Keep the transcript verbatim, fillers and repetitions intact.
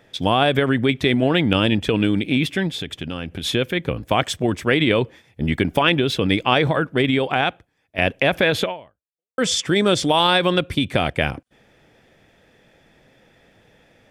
It's live every weekday morning, nine until noon Eastern, six to nine Pacific on Fox Sports Radio. And you can find us on the iHeartRadio app at F S R. Or stream us live on the Peacock app.